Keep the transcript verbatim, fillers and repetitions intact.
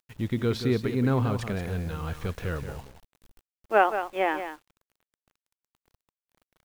you could go see it, but you know how it's going to end now. I feel terrible. Well, yeah.